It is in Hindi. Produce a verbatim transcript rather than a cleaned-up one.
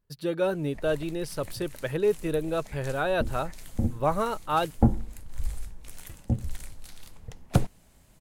जिस जगह नेताजी ने सबसे पहले तिरंगा फहराया था, वहाँ आज